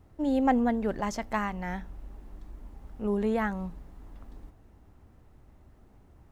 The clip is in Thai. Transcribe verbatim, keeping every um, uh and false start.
นี้มันวันหยุดราชการนะรู้หรือยัง